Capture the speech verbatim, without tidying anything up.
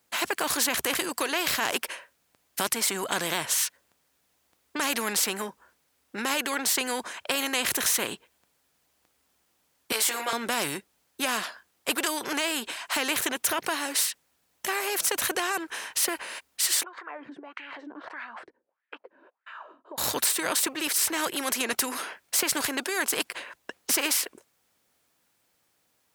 Heb ik al gezegd tegen uw collega. Ik... Wat is uw adres? Meidoornsingel. Meidoornsingel eenennegentig C. Is uw man bij u? Ja, ik bedoel, nee, hij ligt in het trappenhuis. Daar heeft ze het gedaan. Ze, ze sloeg hem ergens mee tegen zijn achterhoofd. Ik... Oh God, stuur alstublieft snel iemand hier naartoe. Ze is nog in de buurt. Ik... Ze is...